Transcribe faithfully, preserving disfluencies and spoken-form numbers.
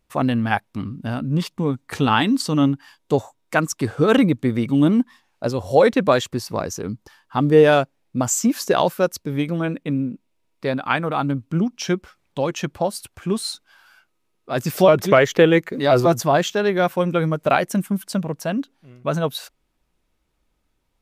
von den Märkten. Ja, nicht nur klein, sondern doch ganz gehörige Bewegungen. Also heute beispielsweise haben wir ja massivste Aufwärtsbewegungen in den ein oder anderen Blue Chip Deutsche Post plus, als ich vorher zweistellig. Ja, also es war zweistellig, ja, vor allem glaube ich mal dreizehn, fünfzehn Prozent. Ich mhm. weiß nicht, ob es